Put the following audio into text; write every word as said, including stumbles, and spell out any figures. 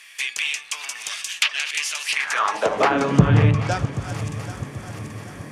Он добавил нули.